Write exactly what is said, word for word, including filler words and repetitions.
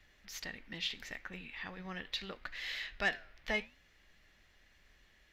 static mesh exactly how we want it to look, but they